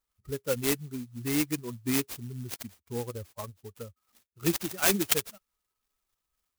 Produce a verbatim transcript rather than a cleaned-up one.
komplett daneben gelegen und B, zumindest die Tore der Frankfurter richtig eingeschätzt.